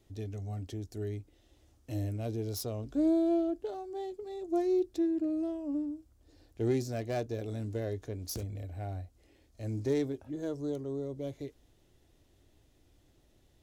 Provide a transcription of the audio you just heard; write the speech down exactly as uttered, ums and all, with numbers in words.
did the one, two, three. And I did a song, girl, don't make me wait too long. The reason I got that, Lynn Barry couldn't sing that high. And David, you have reel to reel back here?